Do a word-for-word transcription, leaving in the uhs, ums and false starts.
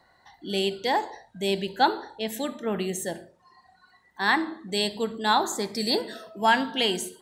Later, they become a food producer and they could now settle in one place